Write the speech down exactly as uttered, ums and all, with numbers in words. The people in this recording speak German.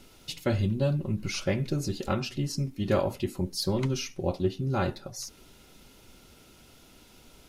nicht verhindern und beschränkte sich anschließend wieder auf die Funktion des sportlichen Leiters.